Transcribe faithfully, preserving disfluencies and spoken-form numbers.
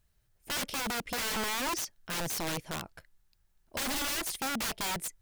For K D P R News, I'm Soy Hawk. Over the last few decades,